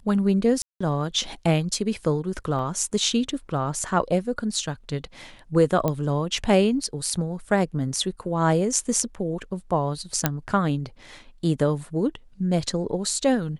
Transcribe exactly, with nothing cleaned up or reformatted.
When windows are large and to be filled with glass, the sheet of glass, however constructed, whether of large panes or small fragments, requires the support of bars of some kind, either of wood, metal, or stone.